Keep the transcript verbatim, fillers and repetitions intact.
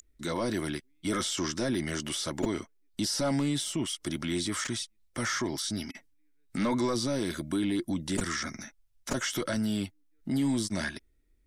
говаривали и рассуждали между собою, и сам Иисус, приблизившись, пошел с ними. Но глаза их были удержаны, так что они не узнали